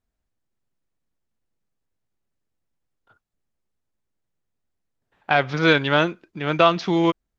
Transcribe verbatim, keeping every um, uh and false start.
哎，不是，你们你们当初